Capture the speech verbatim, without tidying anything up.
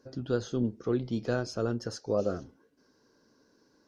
Estatutasun politika zalantzazkoa da.